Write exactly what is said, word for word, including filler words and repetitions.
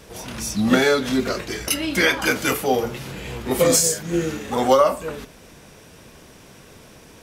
Meilleur Dieu qu'a terre. Très très très fort. Mon fils. Donc voilà.